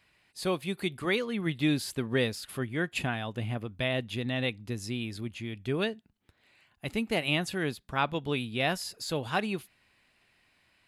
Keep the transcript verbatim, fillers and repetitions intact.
So if you could greatly reduce the risk for your child to have a bad genetic disease, would you do it? I think that answer is probably yes. So how do you